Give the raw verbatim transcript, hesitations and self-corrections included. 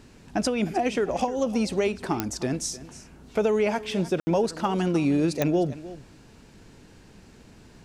And so we measured all of these rate constants for the reactions that are most commonly used and will